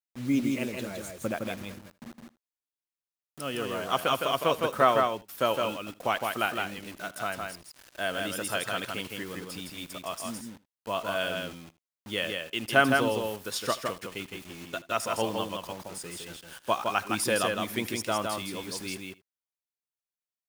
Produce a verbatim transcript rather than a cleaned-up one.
really energized for that, for that main event. No, you're no, right. You're right. I, felt, I, felt, I felt the crowd felt, felt quite, quite flat, flat in, in, at times. times. Um, at least that's how it kind of came through on the T V to us. Mm-hmm. But um, yeah, yeah, in terms, in terms of the structure of the pay-per-view, that, that's, that's a whole other conversation. conversation. But, but like we said, I think it's down to you, obviously,